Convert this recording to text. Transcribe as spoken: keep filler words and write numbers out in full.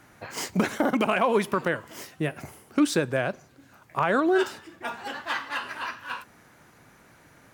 but, but I always prepare. Yeah. Who said that? Ireland?